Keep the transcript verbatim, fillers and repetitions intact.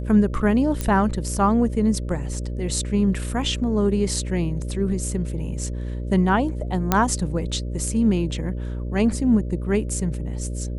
From the perennial fount of song within his breast, there streamed fresh melodious strains through his symphonies, the ninth and last of which, the C major, ranks him with the great symphonists.